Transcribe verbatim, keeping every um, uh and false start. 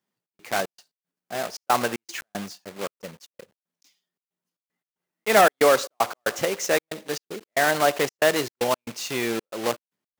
because I know some of these trends have worked into. In our Your Stock, Our Take segment this week, Aaron, like I said, is going to look